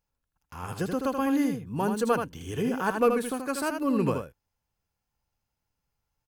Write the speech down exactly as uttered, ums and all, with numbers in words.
आज त तपाईँले मञ्चमा धेरै आत्मविश्वासका साथ बोल्नुभयो।